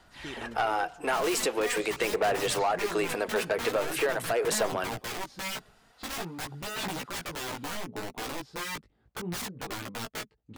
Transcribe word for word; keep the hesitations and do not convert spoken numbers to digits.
Uh, not least of which we could think about it just logically from the perspective of if you're in a fight with someone.